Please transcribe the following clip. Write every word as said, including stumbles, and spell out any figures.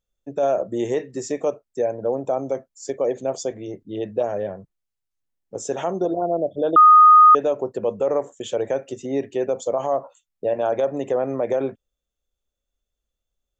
انت بيهد ثقة، يعني لو انت عندك ثقة ايه في نفسك ي- يهدها يعني. بس الحمد لله انا أنا خلال كده كنت بتدرب في شركات كتير كده بصراحة. يعني عجبني كمان مجال